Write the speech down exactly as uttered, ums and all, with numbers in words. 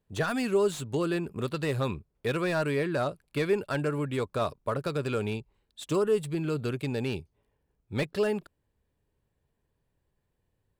Jamie rose Bolin మృతదేహం ఇరవై ఆరు ఏళ్ల కెవిన్ అండర్వుడ్ యొక్క పడకగదిలోని స్టోరేజ్ బిన్లో దొరికిందని మెక్క్లైన్